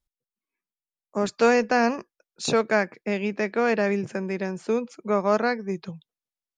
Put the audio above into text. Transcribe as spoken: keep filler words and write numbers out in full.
Hostoetan sokak egiteko erabiltzen diren zuntz gogorrak ditu.